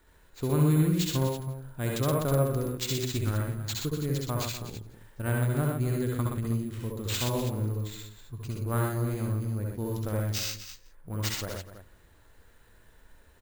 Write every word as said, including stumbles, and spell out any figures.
So when we reached home, I dropped out of the chase behind as quickly as possible, that I might not be in their company before those hollow windows, looking blindly on me like wolves by once bright.